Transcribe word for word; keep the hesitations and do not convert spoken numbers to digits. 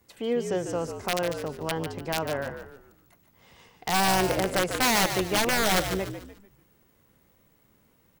fuses, those colors will blend together. And as I said, the yellow I've mixed